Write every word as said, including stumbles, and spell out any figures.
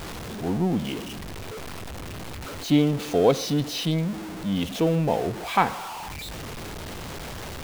不入也。今佛西亲，以忠谋叛。